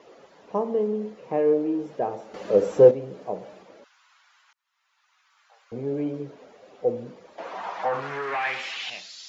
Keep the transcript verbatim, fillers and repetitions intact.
How many calories does a serving of omurice omurice have?